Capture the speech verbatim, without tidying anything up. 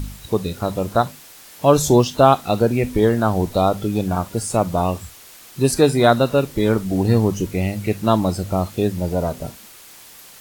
کو دیکھا کرتا اور سوچتا اگر یہ پیڑ نہ ہوتا تو یہ ناقص سا باغ جس کے زیادہ تر پیڑ بوڑھے ہو چکے ہیں کتنا مضحکہ خیز نظر آتا۔